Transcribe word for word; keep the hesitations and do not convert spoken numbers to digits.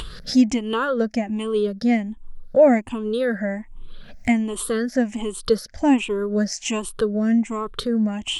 He did not look at Millie again, or come near her, and the sense of his displeasure was just the one drop too much.